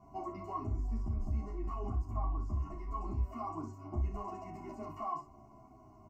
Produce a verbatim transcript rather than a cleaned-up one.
Already won. The system see that you know man's powers, and you don't need flowers when you know that you did your ten thousand.